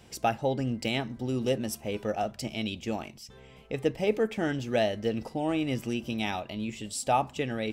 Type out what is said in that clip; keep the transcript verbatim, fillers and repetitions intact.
by holding damp blue litmus paper up to any joints. If the paper turns red, then chlorine is leaking out and you should stop generation